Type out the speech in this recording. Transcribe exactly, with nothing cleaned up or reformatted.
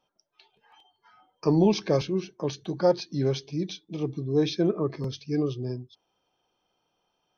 En molts casos, els tocats i vestits reprodueixen el que vestien els nens.